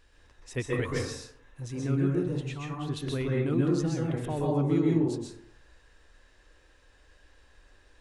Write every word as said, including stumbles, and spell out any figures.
said Chris, as he noted that his charge displayed no desire to follow the mules.